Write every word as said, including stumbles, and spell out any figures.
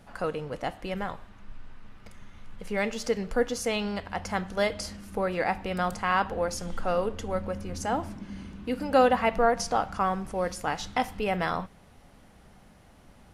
coding with F B M L. If you're interested in purchasing a template for your F B M L tab or some code to work with yourself, you can go to hyperarts dot com forward slash F B M L